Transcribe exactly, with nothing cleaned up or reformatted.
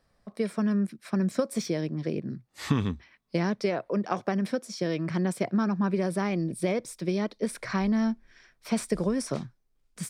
ob wir von einem, von einem vierzigjährigen reden. Ja, der, und auch bei einem vierzigjährigen kann das ja immer noch mal wieder sein. Selbstwert ist keine feste Größe. Das,